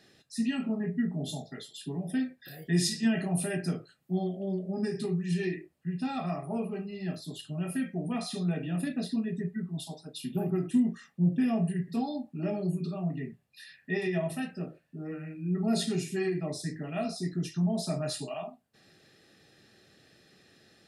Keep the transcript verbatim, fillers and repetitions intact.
Si bien qu'on n'est plus concentré sur ce que l'on fait, et si bien qu'en fait, on, on, on est obligé plus tard à revenir sur ce qu'on a fait pour voir si on l'a bien fait, parce qu'on n'était plus concentré dessus. Donc tout, on perd du temps là où on voudrait en gagner. Et en fait, euh, moi ce que je fais dans ces cas-là, c'est que je commence à m'asseoir,